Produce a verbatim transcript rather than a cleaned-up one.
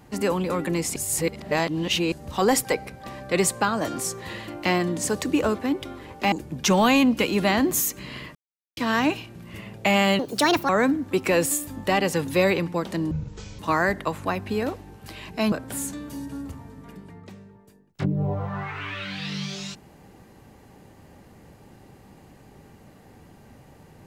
is the only organization that is holistic, that is balanced. And so to be open and join the events, okay, and join a forum, because that is a very important part of Y P O. And